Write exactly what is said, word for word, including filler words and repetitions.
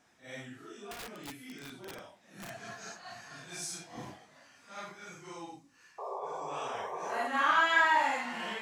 And you really light on your feet as well. I'm going to go live.